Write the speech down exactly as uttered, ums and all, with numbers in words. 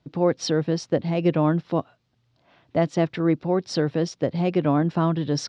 Report surfaced that Hagedorn fo- That's after reports surfaced that Hagedorn founded a